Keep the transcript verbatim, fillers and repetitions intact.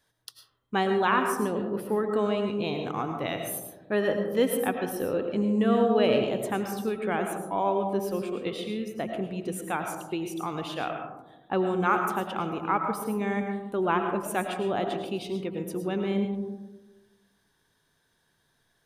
My last note before going in on this, or that this episode in no way attempts to address all of the social issues that can be discussed based on the show. I will not touch on the opera singer, the lack of sexual education given to women,